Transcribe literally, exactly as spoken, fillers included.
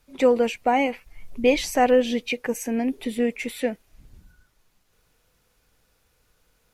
Жолдошбаев беш сары ЖЧКсынын түзүүчүсү.